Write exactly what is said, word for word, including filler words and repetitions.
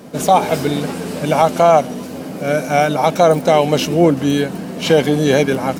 صاحب العقار العقار نتاعو مشغول بشاغلي هذه العقار.